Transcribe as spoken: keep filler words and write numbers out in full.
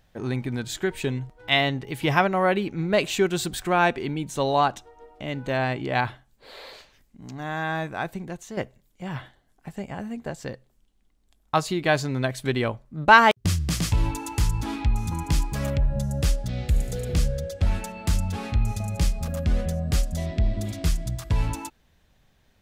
link in the description. And if you haven't already, make sure to subscribe. It means a lot. And uh, yeah, uh, I think that's it. Yeah, I think I think that's it. I'll see you guys in the next video. Bye.